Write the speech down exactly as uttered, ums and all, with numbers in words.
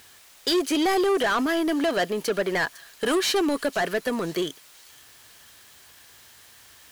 ఈ జిల్లాలో రామాయణంలో వర్ణించబడిన ఋష్యమూక పర్వతం ఉంది.